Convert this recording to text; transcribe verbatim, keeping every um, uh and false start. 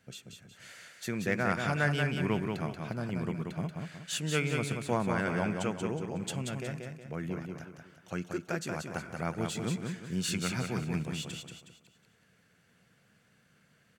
것입니다. 지금 내가 하나님으로부터 하나님으로부터 심적인 것을 포함하여 영적으로 엄청나게 멀리 왔다, 거의 끝까지 왔다라고 지금 인식을 하고 있는 것이죠.